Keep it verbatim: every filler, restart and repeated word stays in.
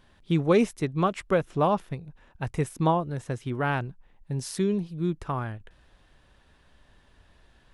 He wasted much breath laughing at his smartness as he ran, and soon he grew tired.